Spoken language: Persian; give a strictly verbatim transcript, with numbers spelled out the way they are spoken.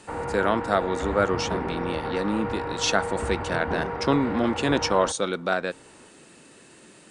احترام، تواضع و روشنبینیه، یعنی شفاف فکر کردن. چون ممکنه چهار سال بعد